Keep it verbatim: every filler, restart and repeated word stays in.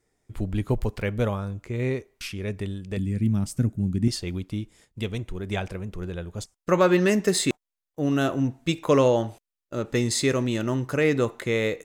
il pubblico potrebbero anche uscire del, delle remaster o comunque dei seguiti di avventure, di altre avventure della LucasArts. Probabilmente sì. Un, un piccolo uh, pensiero mio, non credo che